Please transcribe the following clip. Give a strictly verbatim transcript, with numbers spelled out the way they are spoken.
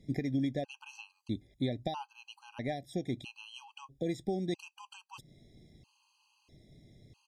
incredulità dei presenti e al padre di quel ragazzo che chiede aiuto risponde che tutto è possibile.